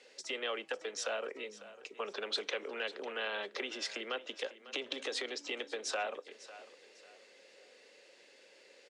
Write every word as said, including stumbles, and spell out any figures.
tiene ahorita pensar en que, bueno, tenemos el cambio, una, una crisis climática? ¿Qué implicaciones tiene pensar